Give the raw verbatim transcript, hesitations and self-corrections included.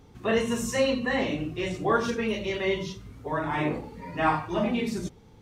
But it's the same thing. It's worshiping an image or an idol. Now, let me give you some